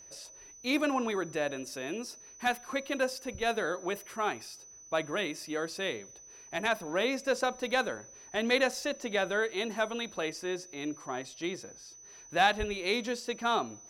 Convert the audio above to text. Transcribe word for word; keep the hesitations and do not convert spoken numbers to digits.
even when we were dead in sins, hath quickened us together with Christ. By grace ye are saved, and hath raised us up together, and made us sit together in heavenly places in Christ Jesus, that in the ages to come